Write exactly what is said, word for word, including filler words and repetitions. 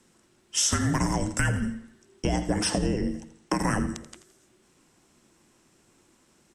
Sembra del teu o de qualsevol, arreu.